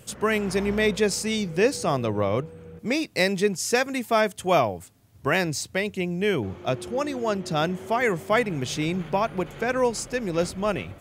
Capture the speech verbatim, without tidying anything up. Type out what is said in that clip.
springs, and you may just see this on the road. Meet engine seventy-five twelve, brand spanking new, a twenty-one ton firefighting machine bought with federal stimulus money.